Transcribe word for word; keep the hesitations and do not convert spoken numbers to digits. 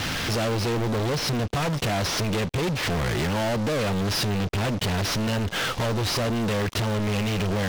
because I was able to listen to podcasts and get paid for it. You know, all day I'm listening to podcasts, and then all of a sudden they're telling me I need to wear